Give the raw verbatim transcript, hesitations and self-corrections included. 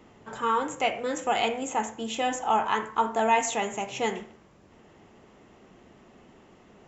account statements for any suspicious or unauthorised transaction